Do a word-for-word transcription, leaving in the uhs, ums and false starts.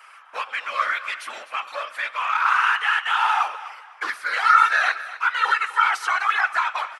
But me know I get you from come figure harder now. If you're on it, I mean with the first shot, we are talking about.